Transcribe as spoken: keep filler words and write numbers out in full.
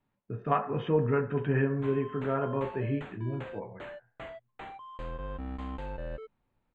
The thought was so dreadful to him that he forgot about the heat and went forward.